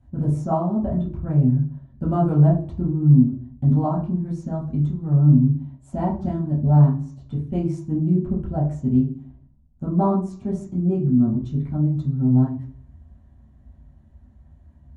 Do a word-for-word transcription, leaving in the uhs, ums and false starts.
With a sob and a prayer, the mother left the room, and locking herself into her own, sat down at last to face the new perplexity, the monstrous enigma which had come into her life.